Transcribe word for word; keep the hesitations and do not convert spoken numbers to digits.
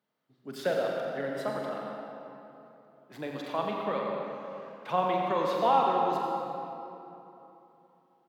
would set up during the summertime. His name was Tommy Crow. Tommy Crow's father was